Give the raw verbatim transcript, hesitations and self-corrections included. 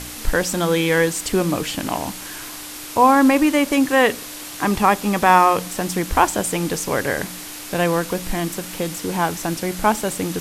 personally or is too emotional. Or maybe they think that I'm talking about sensory processing disorder, that I work with parents of kids who have sensory processing